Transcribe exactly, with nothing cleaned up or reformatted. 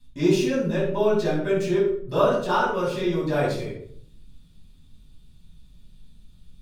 Asian netball championship દર ચાર વર્ષે યોજાય છે.